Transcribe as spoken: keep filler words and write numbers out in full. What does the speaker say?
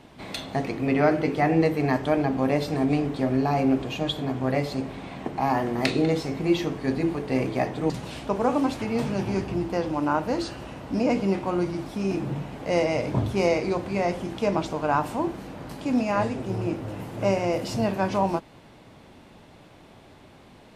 να τεκμηριώνεται και αν είναι δυνατόν να μπορέσει να μείνει και online, ούτως ώστε να μπορέσει α, να είναι σε χρήση οποιοδήποτε γιατρού. Το πρόγραμμα στηρίζουν δύο κινητές μονάδες, μία γυναικολογική ε, και, η οποία έχει και μαστογράφο και μία άλλη κοινή. Ε, συνεργαζόμαστε.